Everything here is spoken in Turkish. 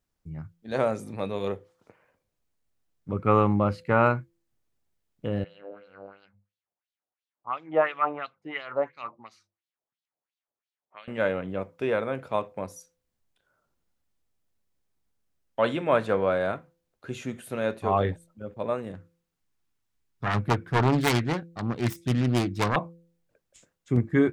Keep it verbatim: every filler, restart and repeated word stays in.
Ya. Bilemezdim ha, doğru. Bakalım başka. Ee, hangi hayvan yattığı yerden kalkmaz? Hangi hayvan yattığı yerden kalkmaz? Ayı mı acaba ya? Kış uykusuna yatıyor Hayır. kalkmıyor falan ya. Kanka karıncaydı ama esprili bir cevap. Çünkü